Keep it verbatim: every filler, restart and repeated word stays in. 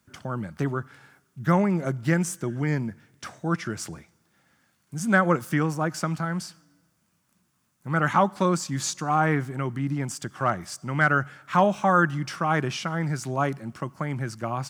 torment. They were going against the wind torturously. Isn't that what it feels like sometimes? No matter how close you strive in obedience to Christ, no matter how hard you try to shine his light and proclaim his gospel,